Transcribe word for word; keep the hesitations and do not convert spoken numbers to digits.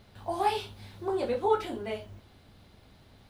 โอ๊ยมึงอย่าไปพูดถึงเลย